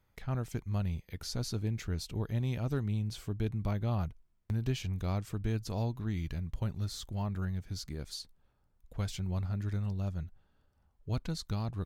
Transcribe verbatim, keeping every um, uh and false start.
counterfeit money, excessive interest, or any other means forbidden by God. In addition, God forbids all greed and pointless squandering of his gifts. Question one hundred eleven. What does God require